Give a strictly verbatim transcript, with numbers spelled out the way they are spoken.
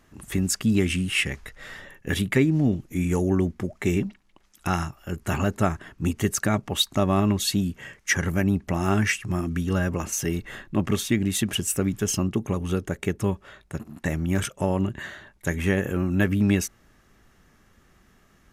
finský Ježíšek. Říkají mu Joulupuky a tahleta mýtická postava nosí červený plášť, má bílé vlasy. No prostě, když si představíte Santu Klause, tak je to téměř on, takže nevím, jestli